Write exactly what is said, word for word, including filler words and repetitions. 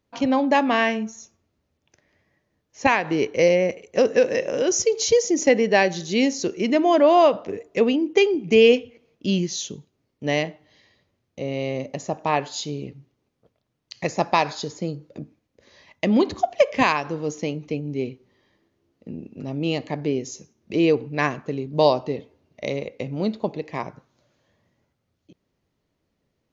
que não dá mais. Sabe, é, eu, eu, eu senti sinceridade disso e demorou eu entender isso, né? É, essa parte, essa parte, assim, é muito complicado você entender na minha cabeça. Eu, Nathalie Botter, é, é muito complicado.